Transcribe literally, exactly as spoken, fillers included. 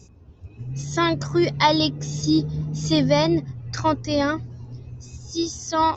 cinq rue Alexis Seven, trente et un, six cents